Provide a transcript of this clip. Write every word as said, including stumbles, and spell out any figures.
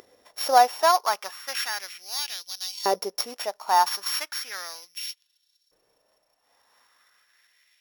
So I felt like a fish out of water when I had to teach a class of six-year-olds.